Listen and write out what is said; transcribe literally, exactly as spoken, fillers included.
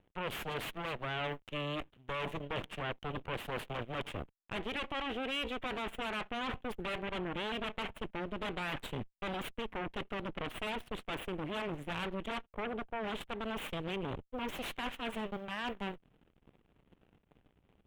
processo legal que deve nortear todo o processo legislativo. A diretora jurídica da Ceará Portos, Débora Moreira, participou do debate. Ela explicou que todo o processo está sendo realizado de acordo com o estabelecido em lei. Não se está fazendo nada